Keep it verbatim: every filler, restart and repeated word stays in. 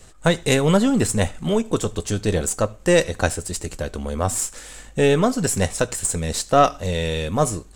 はい、えー、同じようにですね、もう一個ちょっとチュートリアル使って解説していきたいと思います。えー、まずですね、さっき説明した、えー、まず